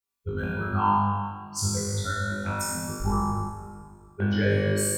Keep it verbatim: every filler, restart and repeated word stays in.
The men were gone, so they returned back to the portal. But J S